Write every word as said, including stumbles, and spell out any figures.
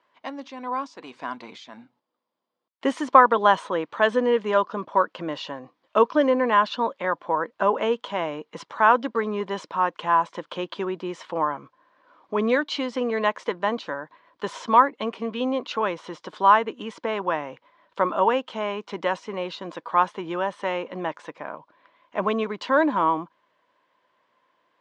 and the Generosity Foundation. This is Barbara Leslie, President of the Oakland Port Commission. Oakland International Airport, O A K, is proud to bring you this podcast of K Q E D's Forum. When you're choosing your next adventure, the smart and convenient choice is to fly the East Bay Way, from O A K to destinations across the U S A and Mexico. And when you return home,